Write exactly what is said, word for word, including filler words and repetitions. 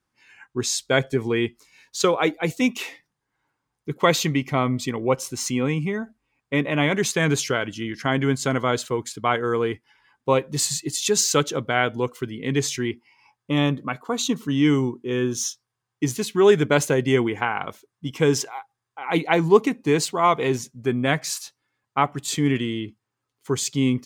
respectively. So I, I think the question becomes, you know, what's the ceiling here? And and I understand the strategy. You're trying to incentivize folks to buy early, but this is it's just such a bad look for the industry. And my question for you is, is this really the best idea we have? Because I, I look at this, Rob, as the next opportunity for skiing